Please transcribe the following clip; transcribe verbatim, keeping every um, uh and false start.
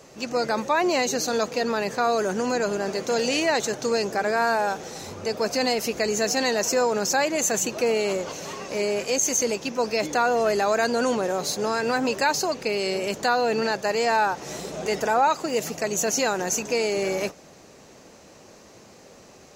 Equipo de campaña, ellos son los que han manejado los números durante todo el día. Yo estuve encargada de cuestiones de fiscalización en la Ciudad de Buenos Aires, así que eh, ese es el equipo que ha estado elaborando números. No, no es mi caso, que he estado en una tarea de trabajo y de fiscalización, así que